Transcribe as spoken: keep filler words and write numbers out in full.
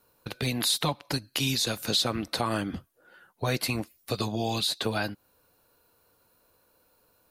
had been stopped at Giza for some time, waiting for the wars to end.